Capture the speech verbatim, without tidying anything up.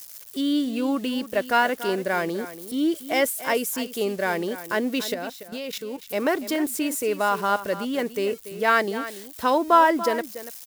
EUD. प्रकारकेन्द्राणि ई.एस्.ऐ.सी.केन्द्राणि अन्विष येषु एमर्जेन्सी सेवाः प्रदीयन्ते, यानि थौबाल् जनपदे